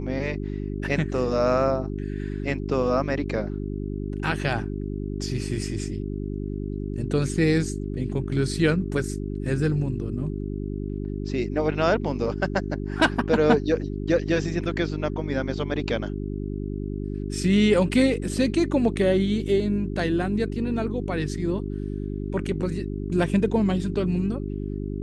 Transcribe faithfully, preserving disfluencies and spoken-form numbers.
en toda, en toda América. Ajá, sí, sí, sí, sí. Entonces, en conclusión, pues es del mundo, ¿no? Sí, no, no del mundo. Pero yo, yo, yo sí siento que es una comida mesoamericana. Sí, aunque sé que como que ahí en Tailandia tienen algo parecido, porque pues la gente come maíz en todo el mundo.